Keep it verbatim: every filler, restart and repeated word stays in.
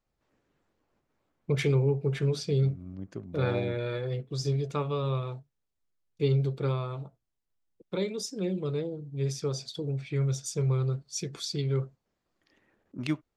Continuo, continuo sim. Muito bom. É, inclusive, estava indo para para ir no cinema, né? Ver se eu assisto algum filme essa semana, se possível. E o